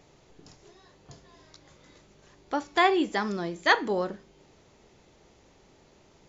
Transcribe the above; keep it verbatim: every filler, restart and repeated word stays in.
повтори за мной забор